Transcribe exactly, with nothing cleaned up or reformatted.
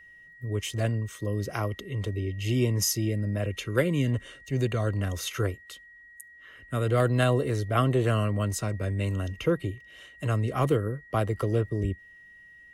which then flows out into the Aegean Sea and the Mediterranean through the Dardanelles Strait. Now, the Dardanelles is bounded on one side by mainland Turkey, and on the other by the Gallipoli